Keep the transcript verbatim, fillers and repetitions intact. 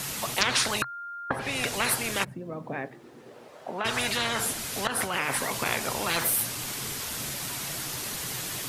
Actually, let's be, let's be messy real quick. Let me just, let's laugh real quick. Let's,